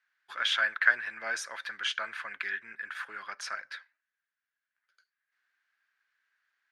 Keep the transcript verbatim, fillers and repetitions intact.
erscheint kein Hinweis auf den Bestand von Gilden in früherer Zeit.